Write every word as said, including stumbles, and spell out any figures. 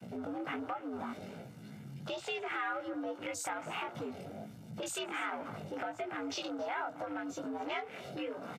방법이다. This is how you make yourself happy. This is how. 이것은 방식인데요. 어떤 방식이냐면 you.